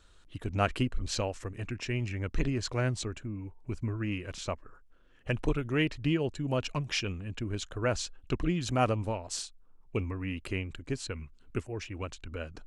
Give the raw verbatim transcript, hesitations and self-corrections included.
He could not keep himself from interchanging a piteous glance or two with Marie at supper, and put a great deal too much unction into his caress to please Madame Voss, when Marie came to kiss him before she went to bed.